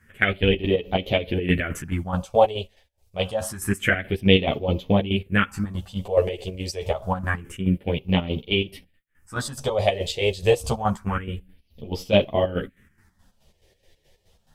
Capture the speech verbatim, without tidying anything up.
calculated it. I calculated it out to be one twenty. My guess is this track was made at one twenty. Not too many people are making music at one nineteen point nine eight. So let's just go ahead and change this to one twenty, and we'll set our